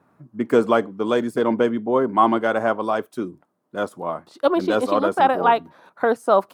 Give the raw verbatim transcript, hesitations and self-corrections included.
Because like the lady said on Baby Boy, mama got to have a life too. That's why. I mean, she, she looks at important. It like her self